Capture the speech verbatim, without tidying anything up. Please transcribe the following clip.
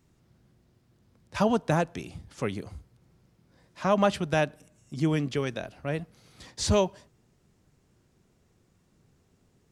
How would that be for you? How much would that you enjoy that, right? So